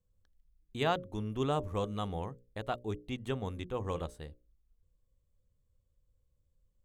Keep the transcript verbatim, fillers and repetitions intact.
ইয়াত গুণ্ডোলাভ হ্ৰদ নামৰ এটা ঐতিহ্যমণ্ডিত হ্ৰদ আছে।